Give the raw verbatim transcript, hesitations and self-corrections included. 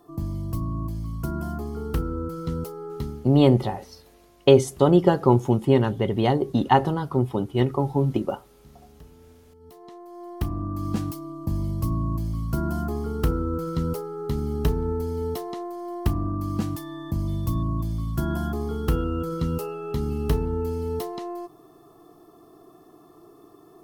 Mientras, es tónica con función adverbial y átona con función conjuntiva.